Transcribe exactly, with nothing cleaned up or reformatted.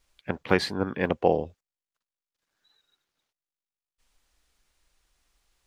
and placing them in a bowl.